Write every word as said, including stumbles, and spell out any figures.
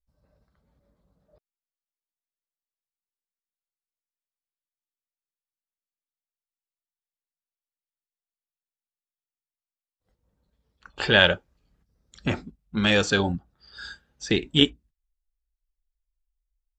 Claro, es medio segundo. Sí, y